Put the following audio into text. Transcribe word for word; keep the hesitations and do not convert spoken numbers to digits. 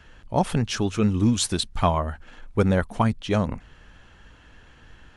Often children lose this power when they're quite young.